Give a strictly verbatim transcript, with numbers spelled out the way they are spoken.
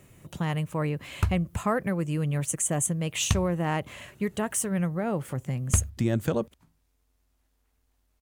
planning for you and partner with you in your success and make sure that your ducks are in a row for things. Deanne Phillip.